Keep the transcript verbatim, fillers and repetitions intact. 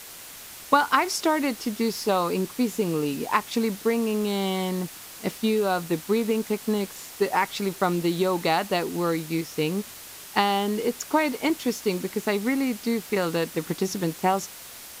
Well, I've started to do so increasingly, actually bringing in a few of the breathing techniques that actually from the yoga that we're using. And it's quite interesting because I really do feel that the participant tells